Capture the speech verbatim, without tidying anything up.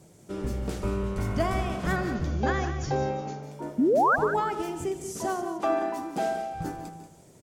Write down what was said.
Day and night, why is it so?